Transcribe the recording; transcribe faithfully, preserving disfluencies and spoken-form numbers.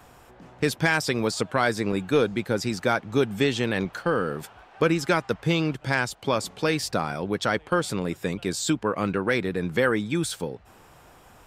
His passing was surprisingly good because he's got good vision and curve, but he's got the pinged pass plus play style, which I personally think is super underrated and very useful.